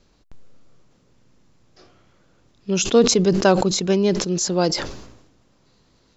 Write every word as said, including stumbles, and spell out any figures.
ну что тебе так у тебя нет танцевать